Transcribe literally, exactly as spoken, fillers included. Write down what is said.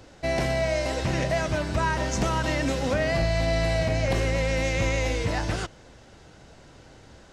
Everybody's running away.